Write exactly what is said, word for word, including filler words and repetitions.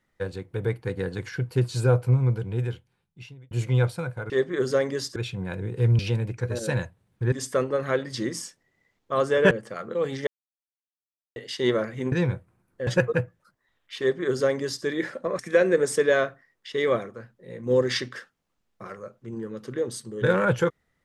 gelecek, bebek de gelecek. Şu teçhizatını mıdır nedir? İşini bir düzgün yapsana Şey bir özen göster. kardeşim yani. Bir emniyene dikkat Evet. etsene. Öyle Hindistan'dan halliceğiz. Mazer evet abi. O hijyen şey var. Hin, değil mi? evet, şey bir özen gösteriyor. Ama eskiden de mesela şey vardı. E, mor ışık vardı. Bilmiyorum hatırlıyor musun Ben böyle? ona çok